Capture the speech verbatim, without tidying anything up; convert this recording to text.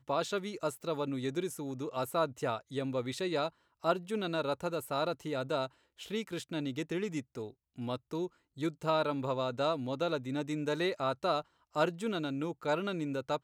ಪಾಶವೀ ಅಸ್ತ್ರವನ್ನು ಎದುರಿಸುವುದು ಅಸಾಧ್ಯ ಎಂಬ ವಿಷಯ ಅರ್ಜುನನ ರಥದ ಸಾರಥಿಯಾದ ಶ್ರೀಕೃಷ್ಣನಿಗೆ ತಿಳಿದಿತ್ತು ಮತ್ತು ಯುದ್ಧಾರಂಭವಾದ ಮೊದಲ ದಿನದಿಂದಲೇ ಆತ ಅರ್ಜುನನನ್ನು ಕರ್ಣನಿಂದ ತಪ್ಪಿಸಿಕೊಳ್ಳಲು ಪ್ರಯತ್ನಿಸುತ್ತಿದ್ದ